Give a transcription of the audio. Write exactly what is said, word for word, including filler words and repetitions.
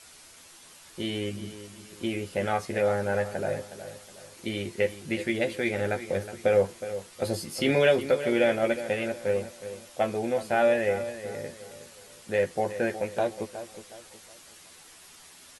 Y, y dije, no, sí le va a ganar a Calavera. Y eh, dicho y hecho y gané la apuesta. Pero, o sea, sí, sí me hubiera gustado que hubiera ganado la experiencia, pero cuando uno sabe de, de, de deporte de contacto,